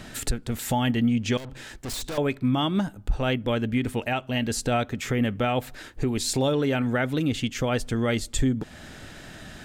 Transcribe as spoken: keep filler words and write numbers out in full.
to, to find a new job. The stoic mum, played by the beautiful Outlander star Katrina Balfe, who is slowly unravelling as she tries to raise two